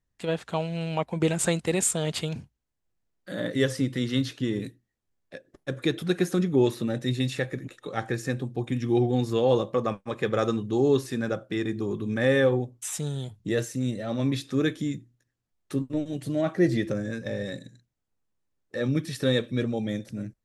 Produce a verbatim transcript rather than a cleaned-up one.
Que vai ficar um- uma combinação interessante, hein? É, e assim, tem gente que. É porque tudo é questão de gosto, né? Tem gente que acre- que acrescenta um pouquinho de gorgonzola para dar uma quebrada no doce, né? Da pera e do, do mel. Sim. E assim, é uma mistura que tu não, tu não acredita, né? É, é muito estranho a primeiro momento, né?